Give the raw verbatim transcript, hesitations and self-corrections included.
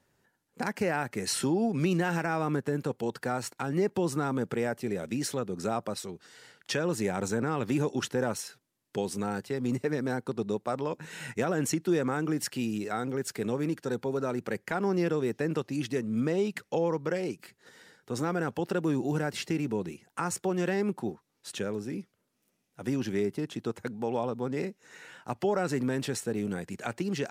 Také, aké sú, my nahrávame tento podcast a nepoznáme, priatelia, výsledok zápasu Chelsea-Arsenal. Vy ho už teraz poznáte, my nevieme, ako to dopadlo. Ja len citujem anglický, anglické noviny, ktoré povedali, pre kanonierov je tento týždeň make or break. To znamená, potrebujú uhrať štyri body. Aspoň rémku z Chelsea. A vy už viete, či to tak bolo alebo nie. A poraziť Manchester United. A tým, že